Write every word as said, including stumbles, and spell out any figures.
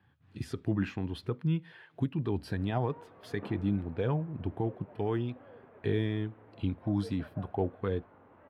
и са публично достъпни, които да оценяват всеки един модел, доколко той е инклюзив, доколко е